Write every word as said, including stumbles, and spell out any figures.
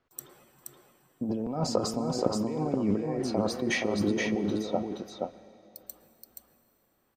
Для нас основной проблемой является растущая безработица.